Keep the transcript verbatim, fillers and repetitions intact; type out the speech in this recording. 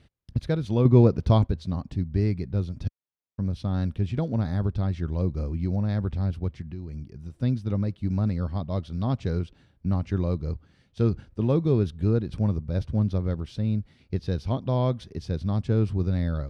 It's got its logo at the top. It's not too big. It doesn't take from the sign because you don't want to advertise your logo. You want to advertise what you're doing. The things that'll make you money are hot dogs and nachos, not your logo. So the logo is good. It's one of the best ones I've ever seen. It says hot dogs. It says nachos with an arrow.